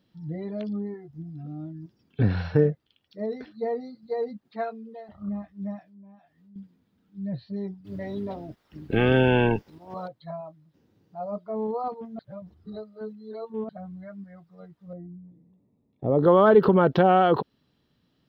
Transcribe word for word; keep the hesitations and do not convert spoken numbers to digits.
Beğenmiyorum. Jadi jadi jadi cam na na na na nasib na ilaw. Hmm. Mga cam. Abagawa mo na abagawa mo na abagawa mo abagawa ari ku mata